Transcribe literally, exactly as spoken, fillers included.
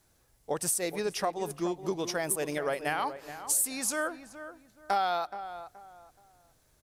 Or to save you the trouble of Google, Google translating it right now, Caesar uh,